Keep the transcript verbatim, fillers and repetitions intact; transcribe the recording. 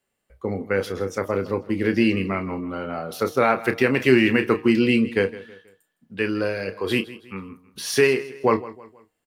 Comunque adesso senza fare troppi cretini, ma non effettivamente io vi metto qui il link del così, mhmm, se qual